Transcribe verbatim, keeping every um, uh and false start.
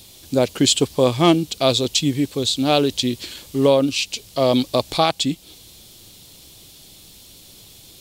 that Christopher Hunt, as a T V personality, launched um, a party